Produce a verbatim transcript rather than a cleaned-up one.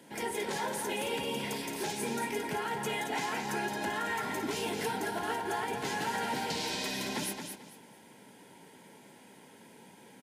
Cause it loves me, flexing like a goddamn acrobat. Me and come to vibe like that.